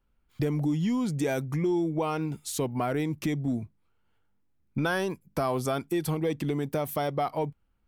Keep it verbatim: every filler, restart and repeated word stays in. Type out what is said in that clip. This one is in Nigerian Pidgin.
dem go use dia Glo one submarine cable nine thousand eight hundred kilometer fibre optic